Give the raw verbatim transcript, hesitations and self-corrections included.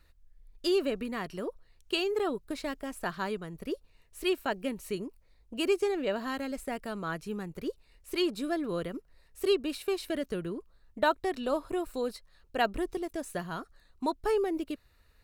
ఈ వెబినార్లో కేంద్ర ఉక్కు శాఖ సహాయ మంత్రి శ్రీ ఫగ్గన్ సింగ్, గిరిజన వ్యవహారాల శాఖ మాజీ మంత్రి శ్రీ జువల్ ఓరం, శ్రీ బిశ్వేశ్వర తుడు, డాక్టర్ లోర్హో ఫోజ్ ప్రభృతులతో సహా ముప్పై మందికి